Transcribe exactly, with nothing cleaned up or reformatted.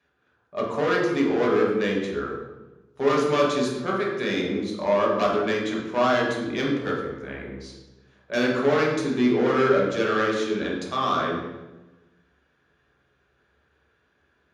According to the order of nature. Forasmuch as perfect things are by their nature prior to imperfect things, and according to the order of generation and time,